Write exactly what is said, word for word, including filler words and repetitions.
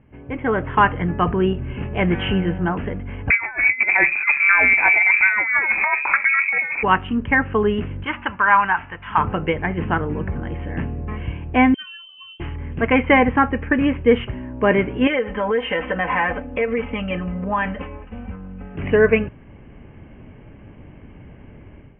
until it's hot and bubbly and the cheese is melted. Watching carefully just to brown up the top a bit. I just thought it looked nicer. And like I said, it's not the prettiest dish, but it is delicious, and it has everything in one serving.